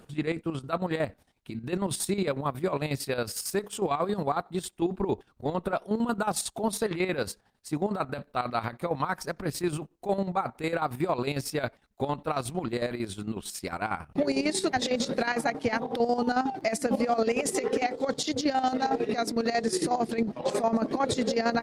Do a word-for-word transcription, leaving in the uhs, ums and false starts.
dos Direitos da Mulher, que denuncia uma violência sexual e um ato de estupro contra uma das conselheiras. Segundo a deputada Raquel Marques, é preciso combater a violência contra as mulheres no Ceará. Com isso, a gente traz aqui à tona essa violência que é cotidiana, que as mulheres sofrem de forma cotidiana.